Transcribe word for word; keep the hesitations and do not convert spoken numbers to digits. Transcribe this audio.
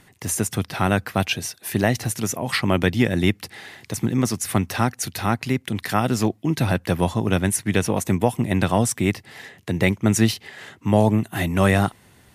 dass das totaler Quatsch ist. Vielleicht hast du das auch schon mal bei dir erlebt, dass man immer so von Tag zu Tag lebt und gerade so unterhalb der Woche oder wenn es wieder so aus dem Wochenende rausgeht, dann denkt man sich, morgen ein neuer